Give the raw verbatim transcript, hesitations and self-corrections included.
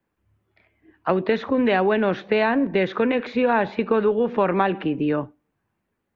Hauteskunde hauen ostean deskonexioa hasiko dugu formalki, dio.